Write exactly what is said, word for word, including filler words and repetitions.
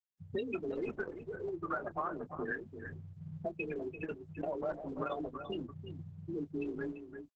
seemingly, the respondents here, taking it more or less in the realm of peace.